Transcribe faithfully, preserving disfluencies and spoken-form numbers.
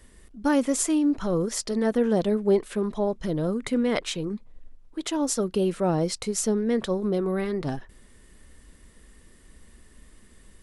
By the same post, another letter went from Paul Penno to Matching, which also gave rise to some mental memoranda.